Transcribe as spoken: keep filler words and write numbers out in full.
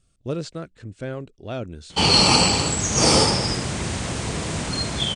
Let us not confound loudness.